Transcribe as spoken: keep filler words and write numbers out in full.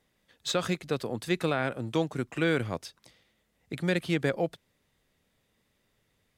zag ik dat de ontwikkelaar een donkere kleur had. Ik merk hierbij op